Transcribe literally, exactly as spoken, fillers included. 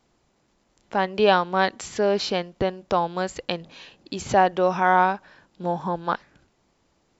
Fandi Ahmad Sir Shenton Thomas and Isadhora Mohamed